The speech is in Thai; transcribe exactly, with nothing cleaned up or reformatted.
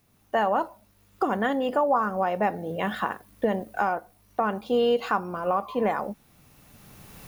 แต่ว่าก่อนหน้านี้ก็วางไว้แบบนี้อะค่ะ เดือน เอ่อ ตอนที่ทำมารอบที่แล้ว